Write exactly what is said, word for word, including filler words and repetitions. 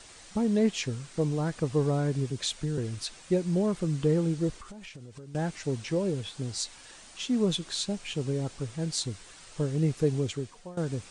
by nature from lack of variety of experience, yet more from daily repression of her natural joyousness, she was exceptionally apprehensive where anything was required of